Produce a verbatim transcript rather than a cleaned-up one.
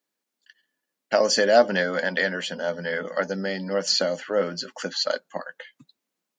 Palisade Avenue and Anderson Avenue are the main north-south roads of Cliffside Park.